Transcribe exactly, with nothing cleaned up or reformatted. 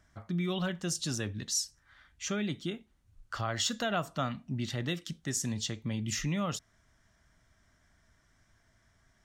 farklı bir yol haritası çizebiliriz. Şöyle ki karşı taraftan bir hedef kitlesini çekmeyi düşünüyorsak